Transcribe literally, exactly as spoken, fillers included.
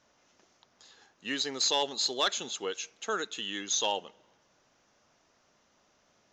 Using the solvent selection switch, turn it to Use Solvent.